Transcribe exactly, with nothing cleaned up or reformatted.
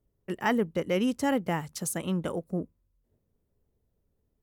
alif ɗari tara da casa'in da uku.